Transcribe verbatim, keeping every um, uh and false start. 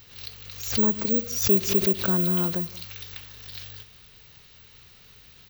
смотреть все телеканалы